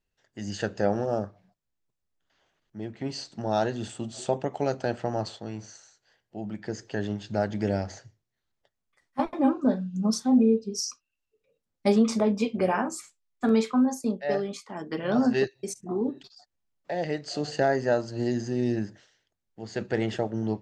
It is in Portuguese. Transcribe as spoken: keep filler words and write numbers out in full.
Existe até uma, meio que um es- uma área de estudo só para coletar informações públicas que a gente dá de graça. Caramba, não sabia disso. A gente dá de graça, mas como assim? Pelo É, às Instagram, pelo vezes, Facebook? é redes sociais e às vezes você preenche algum